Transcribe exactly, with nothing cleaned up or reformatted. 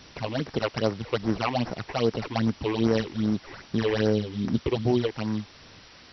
Kamy, która teraz wychodzi za mąż, a cały czas manipuluje i, i, i próbuje tam